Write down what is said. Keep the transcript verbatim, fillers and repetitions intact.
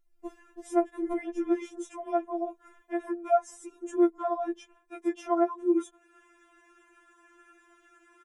Accept congratulations to Michael, and it best seem to acknowledge that the child who was